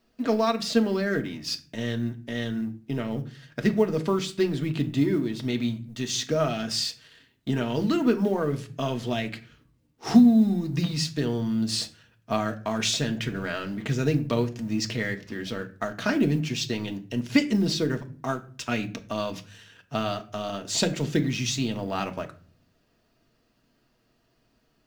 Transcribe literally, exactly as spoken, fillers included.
I think a lot of similarities, and and you know, I think one of the first things we could do is maybe discuss, you know, a little bit more of of like who these films are are centered around, because I think both of these characters are are kind of interesting and, and fit in the sort of archetype of uh, uh, central figures you see in a lot of like